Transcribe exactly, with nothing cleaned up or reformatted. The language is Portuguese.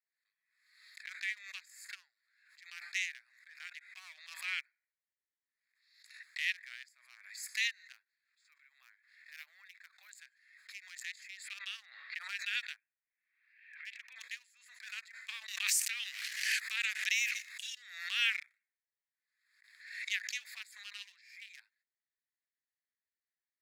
Eu tenho um bastão de madeira, um pedaço de pau, uma vara. Erga essa vara, estenda sobre o mar. Era a única coisa que Moisés tinha em sua mão, não tinha mais nada. Veja como Deus usa um pedaço de pau, um bastão, para abrir o mar. E aqui eu faço uma analogia.